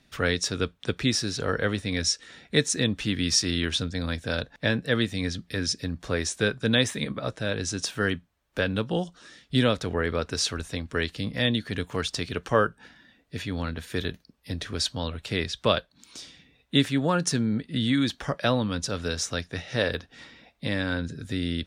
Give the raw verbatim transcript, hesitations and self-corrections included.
right? So the, the pieces are, everything is, it's in P V C or something like that. And everything is, is in place. The, the nice thing about that is it's very bendable. You don't have to worry about this sort of thing breaking. And you could, of course, take it apart if you wanted to fit it into a smaller case. But if you wanted to use elements of this, like the head and the